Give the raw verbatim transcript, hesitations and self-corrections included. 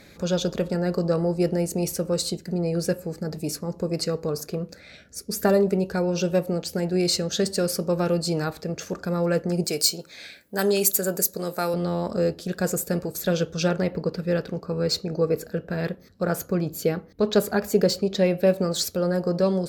pożarze drewnianego domu w jednej z miejscowości w gminie Józefów nad Wisłą w powiecie opolskim. Z ustaleń wynikało, że wewnątrz znajduje się sześcioosobowa rodzina, w tym czwórka małoletnich dzieci. Na miejsce zadysponowano kilka zastępów Straży Pożarnej, Pogotowie Ratunkowe, śmigłowiec L P R oraz policja. Podczas akcji gaśniczej wewnątrz spalonego domu